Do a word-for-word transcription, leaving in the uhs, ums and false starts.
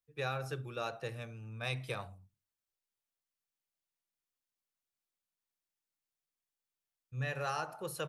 प्यार से बुलाते हैं, मैं क्या हूँ? मैं रात को सब